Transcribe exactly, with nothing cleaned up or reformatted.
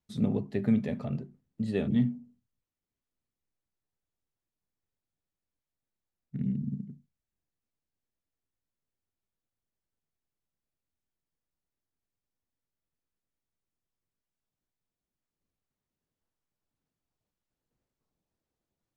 登っていくみたいな感じだよね。うん。